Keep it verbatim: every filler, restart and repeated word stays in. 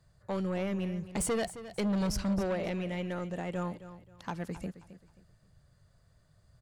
own way. I mean, I say that in the most humble way. I mean, I know that I don't have everything